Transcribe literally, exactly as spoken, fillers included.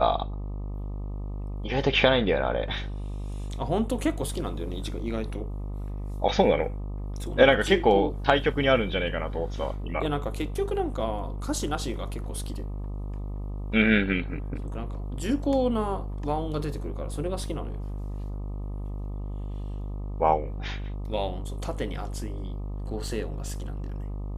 あ、意外と聞かないんだよな、あれ。あ、ほんと結構好きなんだよね、意外と。あ、そうなの？そうえ、なんか結構対極にあるんじゃないかなと思ってた、今。いや、なんか結局なんか歌詞なしが結構好きで。うんうんうんうん。なんか重厚な和音が出てくるから、それが好きなのよ。和音和音、そう、縦に熱い合成音が好きなんだよね。